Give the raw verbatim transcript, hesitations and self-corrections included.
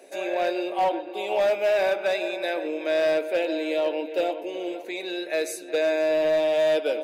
والأرض وما بينهما فليرتقوا في الأسباب.